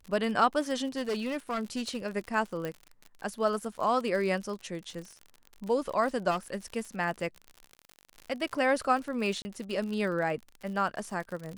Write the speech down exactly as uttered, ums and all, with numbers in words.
but in opposition to the uniform teaching of the Catholic, as well as of all the Oriental churches, both Orthodox and Schismatic. It declares confirmation to be a mere rite and not a sacrament.